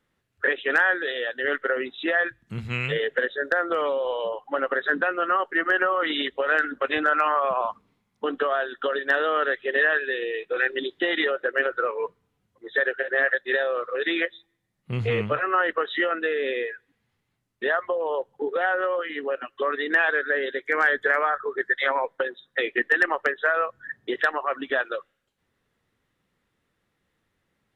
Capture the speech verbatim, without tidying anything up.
regional, eh, a nivel provincial, uh-huh. eh, presentando, bueno, presentándonos primero y ponen, poniéndonos junto al coordinador general de, con el ministerio, también otro comisario general retirado Rodríguez, uh-huh. eh, ponernos a disposición de, de ambos juzgados y bueno, coordinar el, el esquema de trabajo que teníamos eh, que tenemos pensado y estamos aplicando.